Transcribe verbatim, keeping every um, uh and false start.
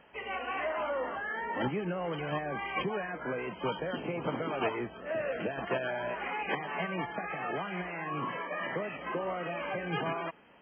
And you know when you have two athletes with their capabilities that uh, at any second one man could score that pinball.